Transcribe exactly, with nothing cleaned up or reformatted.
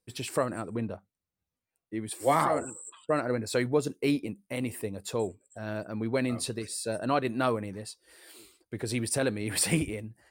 was just thrown out the window. He was wow. thrown, thrown out the window. So he wasn't eating anything at all. Uh, and we went into this, uh, and I didn't know any of this because he was telling me he was eating.